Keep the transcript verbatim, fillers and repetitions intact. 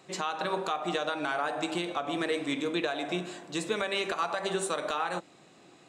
छात्र हैं वो काफ़ी ज़्यादा नाराज़ दिखे। अभी मैंने एक वीडियो भी डाली थी जिसमें मैंने ये कहा था कि जो सरकार है